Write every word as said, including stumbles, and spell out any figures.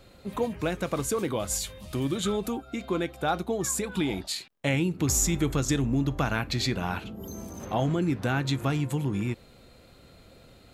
completa para o seu negócio. Tudo junto e conectado com o seu cliente. É impossível fazer o mundo parar de girar. A humanidade vai evoluir.